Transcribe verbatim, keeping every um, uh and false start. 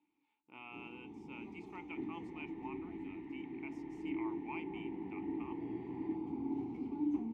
Uh, that's uh, dscribe.com slash wandering, uh, D S C R Y B dot com.